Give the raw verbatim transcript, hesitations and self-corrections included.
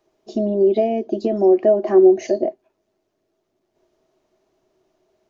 کی میمیره دیگه مرده و تموم شده.